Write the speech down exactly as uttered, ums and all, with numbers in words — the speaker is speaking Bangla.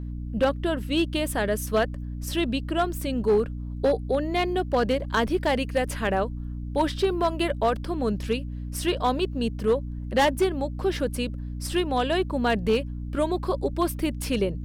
Doctor V K Saraswat, Shri Vikram Singh Gour ও অন্যান্য পদের আধিকারিকরা ছাড়াও পশ্চিমবঙ্গের অর্থমন্ত্রী শ্রী অমিত মিত্র, রাজ্যের মুখ্য সচিব শ্রী মলয় কুমার দে প্রমুখ উপস্থিত ছিলেন।